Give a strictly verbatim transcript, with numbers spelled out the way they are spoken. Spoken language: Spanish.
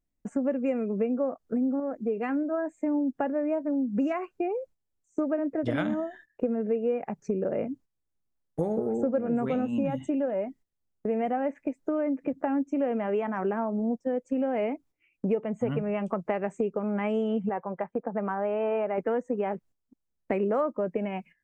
Súper bien, vengo, vengo llegando hace un par de días de un viaje súper ¿Ya? entretenido que me pegué a Chiloé. Súper, Oh, no conocía buena. Chiloé. Primera vez que estuve, en- que estaba en Chiloé, me habían hablado mucho de Chiloé. Yo pensé que ¿Mm? me iban a encontrar así con una isla, con casitas de madera y todo eso, y ya estáis loco, tiene